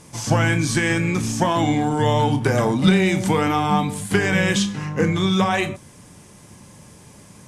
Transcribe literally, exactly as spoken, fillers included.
Friends in the front row, they'll leave when I'm finished, and the light